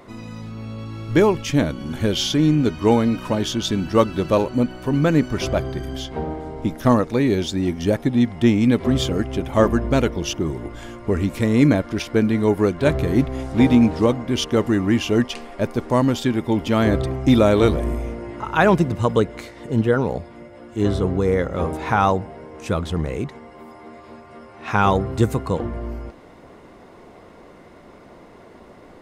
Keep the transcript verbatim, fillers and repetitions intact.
Bill Chen has seen the growing crisis in drug development from many perspectives. He currently is the Executive Dean of Research at Harvard Medical School, where he came after spending over a decade leading drug discovery research at the pharmaceutical giant Eli Lilly. I don't think the public in general is aware of how drugs are made, how difficult